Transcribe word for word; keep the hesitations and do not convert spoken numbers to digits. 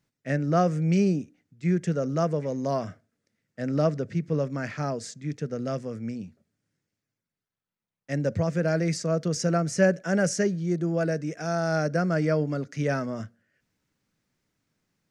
and love me due to the love of Allah, and love the people of my house due to the love of me. And the Prophet ﷺ said, Ana sayyidu waladi Adama yawm al-qiyamah.